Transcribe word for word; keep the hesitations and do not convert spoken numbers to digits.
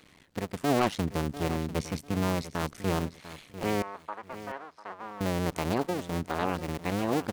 pero que fue Washington quien desestimó esta opción. Eh, parece ser, según Netanyahu, son palabras de Netanyahu, que